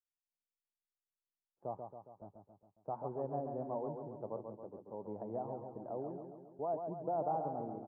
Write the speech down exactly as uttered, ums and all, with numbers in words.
صح صح. وزي ما زي ما قلت انت برضه، انت بت- هو بيهيئهم في الاول، واكيد بقى بعد ما